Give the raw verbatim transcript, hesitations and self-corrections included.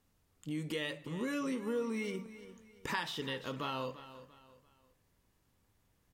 You get really, really passionate about